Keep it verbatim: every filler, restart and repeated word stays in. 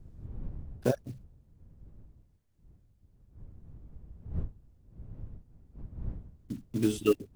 ف- بالظبط.